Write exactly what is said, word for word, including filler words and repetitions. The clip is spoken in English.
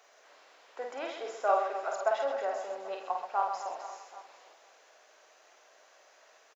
The dish is served with a special dressing made of plum sauce.